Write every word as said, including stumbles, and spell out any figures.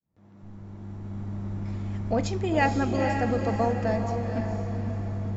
очень приятно было с тобой поболтать